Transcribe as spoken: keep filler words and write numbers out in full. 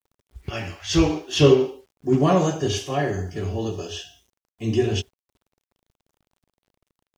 I know. So, so we want to let this fire get a hold of us and get us